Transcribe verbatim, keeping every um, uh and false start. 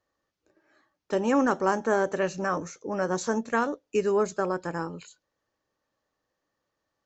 Tenia una planta de tres naus, una de central i dues de laterals.